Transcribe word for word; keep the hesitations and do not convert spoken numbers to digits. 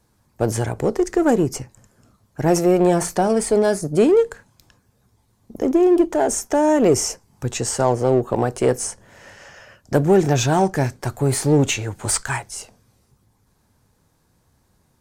Подзаработать, говорите? Разве не осталось у нас денег? Да деньги-то остались, почесал за ухом отец. Да больно жалко такой случай упускать.